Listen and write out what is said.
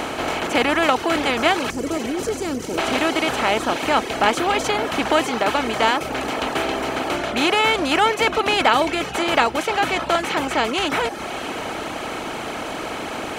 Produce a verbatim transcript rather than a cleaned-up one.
재료를 넣고 흔들면 가루가 뭉치지 않고 재료들이 잘 섞여 맛이 훨씬 깊어진다고 합니다. 밀은 이런 제품이 나오겠지라고 생각했던 상상이 현